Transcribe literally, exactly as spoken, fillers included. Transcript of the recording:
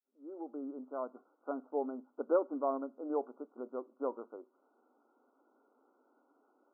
you will be in charge of transforming the built environment in your particular ge- geography.